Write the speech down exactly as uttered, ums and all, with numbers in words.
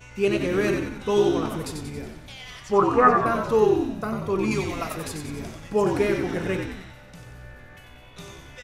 tiene que ver todo con la flexibilidad. ¿Por qué hay tanto, tanto lío con la flexibilidad? ¿Por qué? Porque